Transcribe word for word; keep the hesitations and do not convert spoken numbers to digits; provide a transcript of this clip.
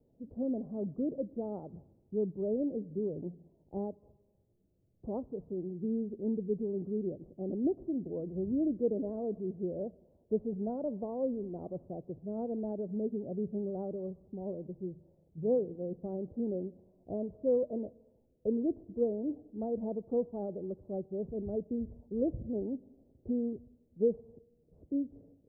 determine how good a job your brain is doing at processing these individual ingredients. And a mixing board is a really good analogy here. This is not a volume knob effect. It's not a matter of making everything louder or smaller. This is very, very fine-tuning. And so an enriched brain might have a profile that looks like this and might be listening to this speech